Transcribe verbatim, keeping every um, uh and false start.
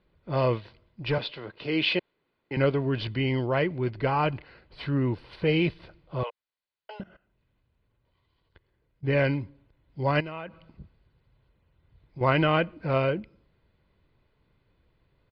of justification, in other words, being right with God through faith alone, then why not, why not uh,